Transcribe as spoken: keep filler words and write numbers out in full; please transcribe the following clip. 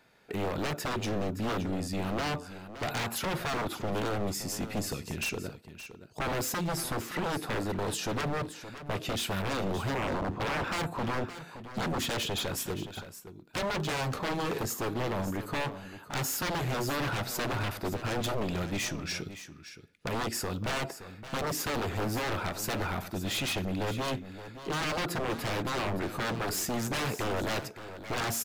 ایالت جنوبی لوئیزیانا و اطراف رودخانه میسیسیپی ساکن شدند. خلاصه یه سفره تازه باز شده بود و کشورهای مهم اروپا هر کدوم یه گوشه‌اش نشسته بودند. اما جنگ‌های استقلال آمریکا از سال هزار و هفتصد و هفتاد و پنج میلادی شروع شد و یک سال بعد یعنی سال هزار و هفتصد و هفتاد و شش میلادی ایالات متحده آمریکا با سیزده ایالت رسما